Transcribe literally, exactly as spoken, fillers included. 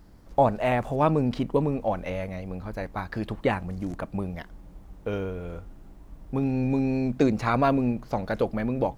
อ่อนแอเพราะว่ามึงคิดว่ามึงอ่อนแอไงมึงเข้าใจปะคือทุกอย่างมันอยู่กับมึงอ่ะเออมึงมึงตื่นเช้ามามึงส่องกระจกไหมมึงบอก